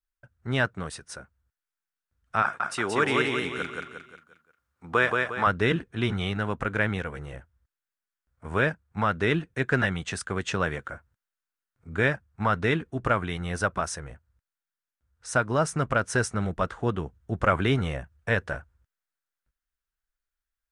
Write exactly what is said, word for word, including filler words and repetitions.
не относится. А. Теория игр. Б. Модель линейного программирования. В. Модель экономического человека. Г. Модель управления запасами. Согласно процессному подходу, управление – это